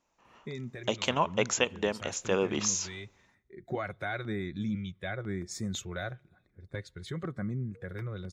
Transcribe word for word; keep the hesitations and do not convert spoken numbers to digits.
I cannot accept them as terrorists. Coartar, de limitar, de censurar la libertad de expresión, pero también en el terreno de las